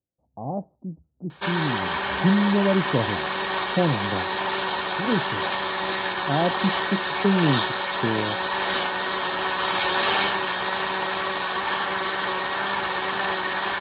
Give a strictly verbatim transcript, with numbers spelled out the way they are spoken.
アーティックスイミングの金メダリストだそうです。そうなんだ。すごいですよ。アーティスティックスイミングって、